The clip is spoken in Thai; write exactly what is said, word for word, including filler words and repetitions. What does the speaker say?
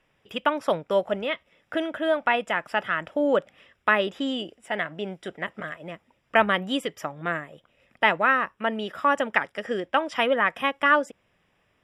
ที่ต้องส่งตัวคนเนี้ยขึ้นเครื่องไปจากสถานทูตไปที่สนามบินจุดนัดหมายเนี่ยประมาณยี่สิบสองไมล์แต่ว่ามันมีข้อจำกัดก็คือต้องใช้เวลาแค่เก้าสิบ